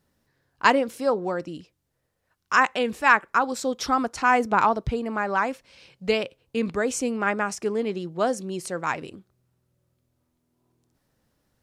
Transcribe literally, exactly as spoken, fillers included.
I didn't feel worthy. I, in fact, I was so traumatized by all the pain in my life that embracing my masculinity was me surviving.